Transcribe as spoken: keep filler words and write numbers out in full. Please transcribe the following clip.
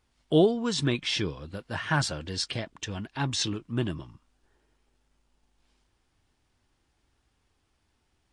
Always make sure that the hazard is kept to an absolute minimum.